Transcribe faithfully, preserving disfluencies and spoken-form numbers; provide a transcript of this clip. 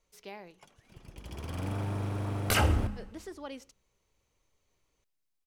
scary. But this is what he's